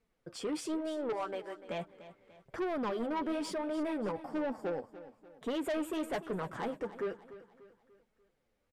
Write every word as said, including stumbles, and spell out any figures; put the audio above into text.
中心任務をめぐって党のイノベーション理念の広報、経済政策の改革、